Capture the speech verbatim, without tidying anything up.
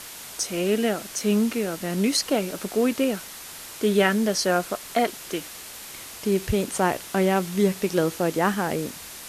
Tale og tænke og være nysgerrig og få gode idéer. Det er hjernen, der sørger for alt det. Det er pænt sejt, og jeg er virkelig glad for, at jeg har en.